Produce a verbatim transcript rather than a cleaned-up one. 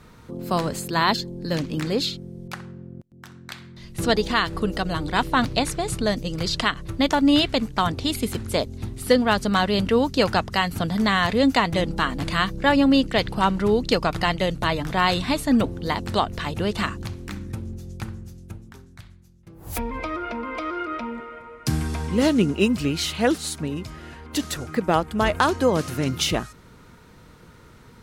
forward slash learn english สวัสดีค่ะคุณกำลังรับฟัง เอส บี เอส Learn English ค่ะในตอนนี้เป็นตอนที่สี่สิบเจ็ดซึ่งเราจะมาเรียนรู้เกี่ยวกับการสนทนาเรื่องการเดินป่านะคะเรายังมีเกร็ดความรู้เกี่ยวกับการเดินป่าอย่างไรให้สนุกและปลอดภัยด้วยค่ะLearning English helps me to talk about my outdoor adventure.